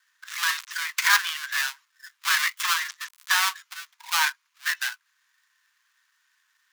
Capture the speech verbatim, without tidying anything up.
flows through Canyonville, where it joins the South Umpqua River.